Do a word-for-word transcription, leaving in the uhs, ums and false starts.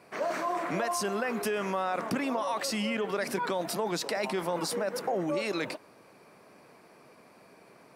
Met zijn lengte, maar prima actie hier op de rechterkant. Nog eens kijken van de Smet. Oh, heerlijk.